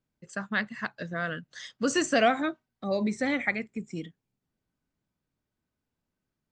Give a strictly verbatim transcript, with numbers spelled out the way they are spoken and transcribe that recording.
صح، معاكي حق فعلا. بصي الصراحة هو بيسهل حاجات كتير.